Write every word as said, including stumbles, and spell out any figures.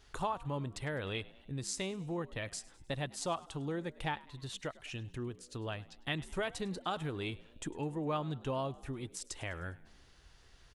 caught momentarily in the same vortex that had sought to lure the cat to destruction through its delight, and threatened utterly to overwhelm the dog through its terror.